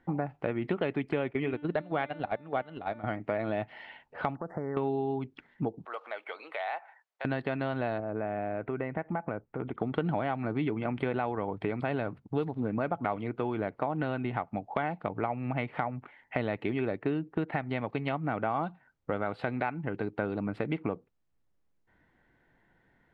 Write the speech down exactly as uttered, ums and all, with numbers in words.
Không ta, tại vì trước đây tôi chơi kiểu như là cứ đánh qua đánh lại đánh qua đánh lại mà hoàn toàn là không có theo một luật nào chuẩn cả, cho nên cho nên là là tôi đang thắc mắc, là tôi cũng tính hỏi ông là ví dụ như ông chơi lâu rồi thì ông thấy là với một người mới bắt đầu như tôi là có nên đi học một khóa cầu lông hay không, hay là kiểu như là cứ cứ tham gia một cái nhóm nào đó rồi vào sân đánh rồi từ từ là mình sẽ biết luật.